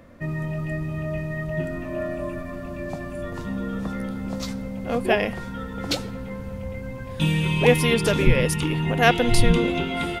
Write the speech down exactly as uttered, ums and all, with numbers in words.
Okay. We have to use W A S D. What happened to...